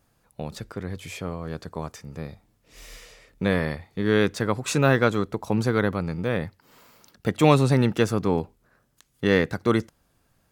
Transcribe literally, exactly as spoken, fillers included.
어, 체크를 해주셔야 될 것 같은데, 네, 이게 제가 혹시나 해가지고 또 검색을 해봤는데 백종원 선생님께서도 예 닭도리